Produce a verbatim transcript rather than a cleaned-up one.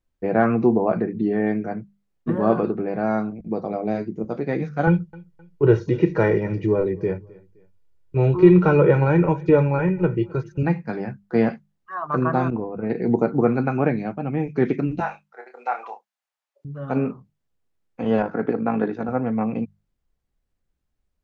belerang tuh bawa dari Dieng kan, dibawa batu belerang buat oleh-oleh gitu. Tapi kayaknya sekarang udah sedikit kayak yang jual itu ya. Mungkin kalau yang lain, opsi yang lain lebih ke snack kali ya, kayak Nah, kentang makanan. goreng, eh, bukan bukan kentang goreng ya, apa namanya, keripik kentang, keripik kentang tuh kan, Nah, ya keripik kentang dari sana kan memang